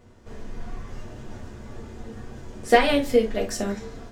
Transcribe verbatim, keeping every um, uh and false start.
Sei ein Fehlplexa.